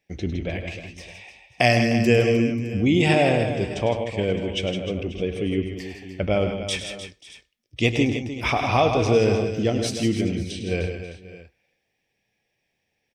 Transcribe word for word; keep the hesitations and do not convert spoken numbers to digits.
To be back. And um, we had the talk, uh, which I'm going to play for you, about getting, how, how does a young student uh,